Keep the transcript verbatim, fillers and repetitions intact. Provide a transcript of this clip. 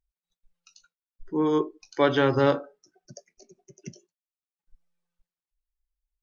Bu bacağı da